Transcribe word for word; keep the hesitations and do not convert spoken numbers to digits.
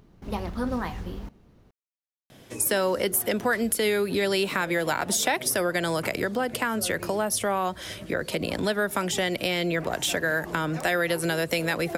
อยากจะเพิ่มตรงไหนคะพี่So it's important to yearly have your labs checked. So we're going to look at your blood counts, your cholesterol, your kidney and liver function, and your blood sugar. Um, thyroid is another thing that we